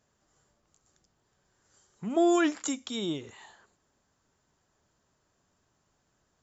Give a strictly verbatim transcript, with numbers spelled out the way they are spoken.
мультики